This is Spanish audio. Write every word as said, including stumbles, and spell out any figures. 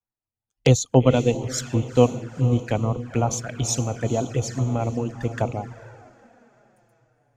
Es obra del escultor Nicanor Plaza y su material es mármol de Carrara.